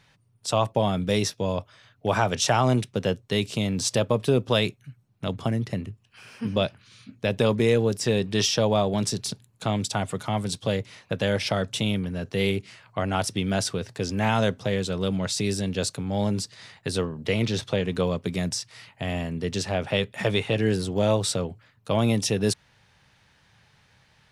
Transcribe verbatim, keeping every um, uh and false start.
softball and baseball will have a challenge, but that they can step up to the plate, no pun intended, but that they'll be able to just show out once it comes time for conference play that they're a sharp team and that they are not to be messed with, because now their players are a little more seasoned. Jessica Mullins is a dangerous player to go up against, and they just have he- heavy hitters as well. So going into this